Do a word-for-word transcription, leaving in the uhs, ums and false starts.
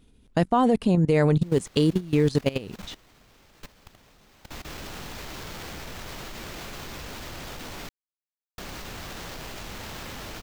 My father came there when he was eighty years of age.